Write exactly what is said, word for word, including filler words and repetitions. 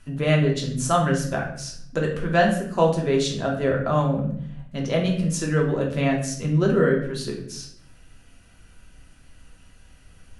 advantage in some respects, but it prevents the cultivation of their own and any considerable advance in literary pursuits.